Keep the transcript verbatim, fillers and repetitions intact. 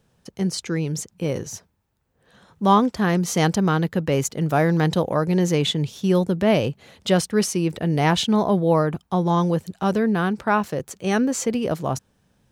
and streams is. Longtime Santa Monica-based environmental organization Heal the Bay just received a national award along with other nonprofits and the city of Los Angeles